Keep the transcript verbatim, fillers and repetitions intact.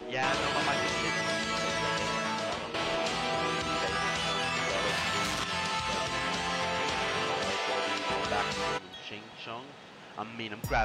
Ya no mamá que Ching Chong. I mean, I'm grabbing.